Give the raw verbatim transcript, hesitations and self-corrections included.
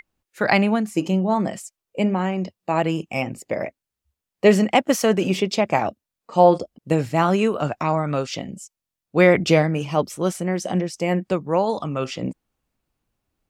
for anyone seeking wellness in mind, body, and spirit. There's an episode that you should check out called The Value of Our Emotions, where Jeremy helps listeners understand the role emotions